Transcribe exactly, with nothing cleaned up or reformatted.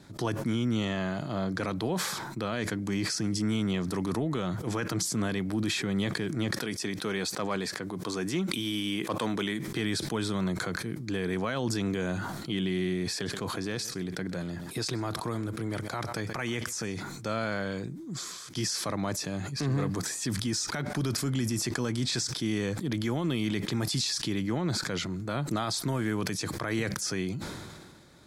уплотнение городов, да, и как бы их соединение в друг друга. В этом сценарии будущего нек- некоторые территории оставались как бы позади, и потом были переиспользованы как для ревайлдинга или сельского хозяйства или так далее. Если мы откроем, например, карты проекций, да, в гис формате, если mm-hmm. вы работаете в гис, как будут выглядеть экологические регионы или климатические регионы, скажем, да, на основе вот этих проекций